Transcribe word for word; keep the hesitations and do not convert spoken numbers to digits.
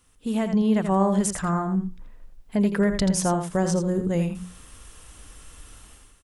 He had need of all his calm, and he gripped himself resolutely.